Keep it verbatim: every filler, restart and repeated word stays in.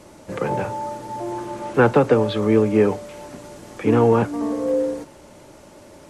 Brenda. And I thought that was a real you. But you know what?